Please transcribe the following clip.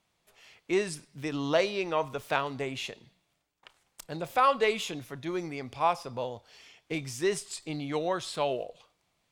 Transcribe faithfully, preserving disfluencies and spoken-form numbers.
is the laying of the foundation. And the foundation for doing the impossible exists in your soul.